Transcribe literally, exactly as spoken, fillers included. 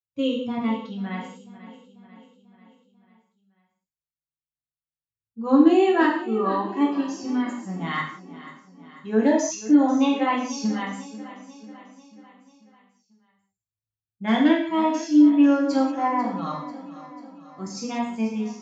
ていただきます。ご迷惑をおかけしますが、よろしくお願いします。ななかい診療所からのお知らせです。